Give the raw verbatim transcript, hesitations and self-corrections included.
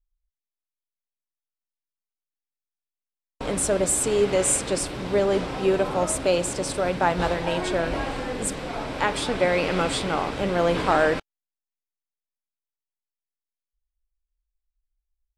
And so to see this just really beautiful space destroyed by Mother Nature is actually very emotional and really hard.